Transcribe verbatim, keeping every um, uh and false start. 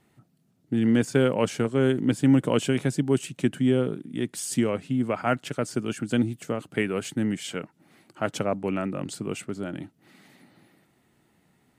مثل عاشق مثل این که عاشق کسی باشی که توی یک سیاهی و هر چقدر صداش میزنی هیچ وقت پیداش نمیشه، هر چقدر بلند هم صداش بزنی.